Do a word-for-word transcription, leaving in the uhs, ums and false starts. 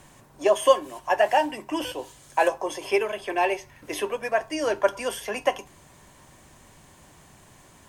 y a Osorno, atacando incluso a los consejeros regionales de su propio partido, del Partido Socialista, que